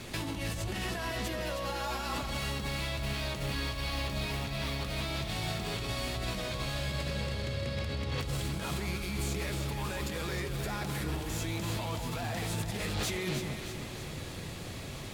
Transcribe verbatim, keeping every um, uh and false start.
Tak musím odvést děti.